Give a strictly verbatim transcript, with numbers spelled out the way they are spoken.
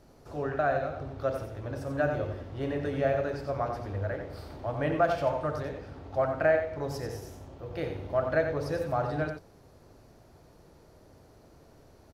को उल्टा आएगा तुम कर सकते, मैंने समझा दिया, ये नहीं तो ये आएगा तो इसका मार्क्स मिलेगा, राइट। और मेन बात शॉर्ट नोट से contract process, okay, contract process marginal